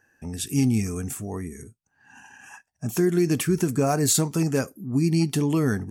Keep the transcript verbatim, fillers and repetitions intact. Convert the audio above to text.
in you and for you. And thirdly, the truth of God is something that we need to learn.